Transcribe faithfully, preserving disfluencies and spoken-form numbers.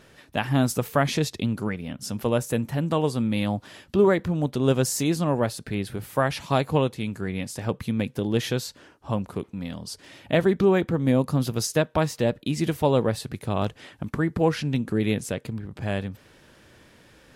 that has the freshest ingredients, and for less than ten dollars a meal, Blue Apron will deliver seasonal recipes with fresh, high-quality ingredients to help you make delicious, home-cooked meals. Every Blue Apron meal comes with a step-by-step, easy-to-follow recipe card and pre-portioned ingredients that can be prepared in